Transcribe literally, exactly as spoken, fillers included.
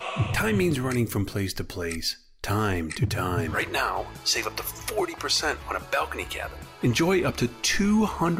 Time means running from place to place, time to time. Right now, save up to forty percent on a balcony cabin. Enjoy up to two hundred